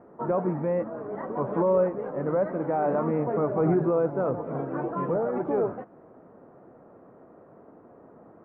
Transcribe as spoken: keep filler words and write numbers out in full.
Dopey vent for Floyd and the rest of the guys. I mean, for, for Hublot itself. Where are you?